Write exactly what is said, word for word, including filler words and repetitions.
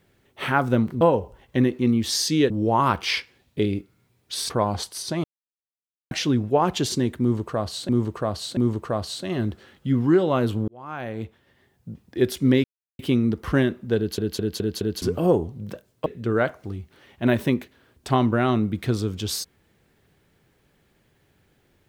have them go, and, it, and you see it watch a crossed sand. Actually watch a snake move across, move across, move across sand, you realize why it's making the print that it's, it's, it's, it's, it's, it's oh, directly. And I think Tom Brown, because of just